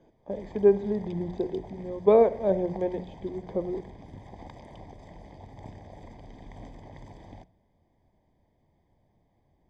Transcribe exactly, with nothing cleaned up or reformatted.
I accidentally deleted the email, but I have managed to recover it.